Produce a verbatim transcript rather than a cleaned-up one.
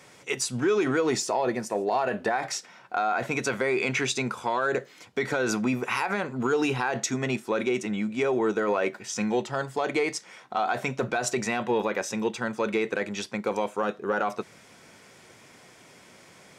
It's really, really solid against a lot of decks. Uh, I think it's a very interesting card because we haven't really had too many floodgates in Yu-Gi-Oh! Where they're like single turn floodgates. Uh, I think the best example of like a single turn floodgate that I can just think of off right, right off the